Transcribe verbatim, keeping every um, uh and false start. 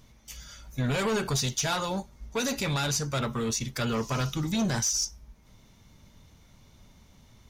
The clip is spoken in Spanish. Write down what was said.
Luego de cosechado, puede quemarse para producir calor para turbinas.